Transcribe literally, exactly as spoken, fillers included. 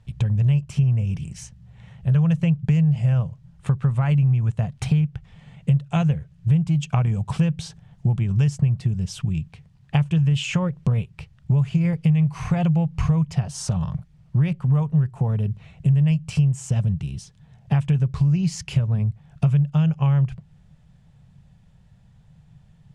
during the nineteen eighties. And I want to thank Ben Hill for providing me with that tape and other vintage audio clips we'll be listening to this week. After this short break, we'll hear an incredible protest song Rick wrote and recorded in the nineteen seventies after the police killing of an unarmed